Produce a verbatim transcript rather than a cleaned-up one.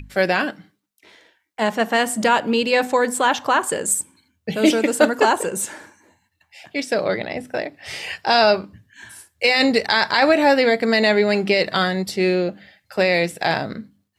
for that? ffs.media forward slash classes. Those are the summer classes. You're so organized, Claire. Um, and I, I would highly recommend everyone get onto Claire's um,